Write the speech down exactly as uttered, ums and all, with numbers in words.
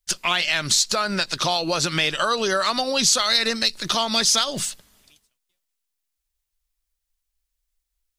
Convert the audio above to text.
I am stunned that the call wasn't made earlier. I'm only sorry I didn't make the call myself.